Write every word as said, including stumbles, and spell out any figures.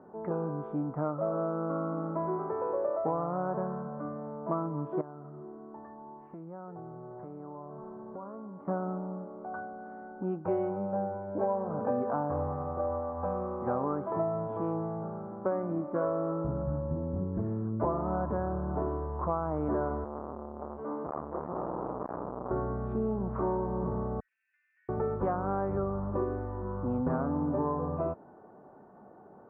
更心疼。我的梦想需要你陪我完成，你给我的爱让我信心倍增，我的快乐幸福，假如你难过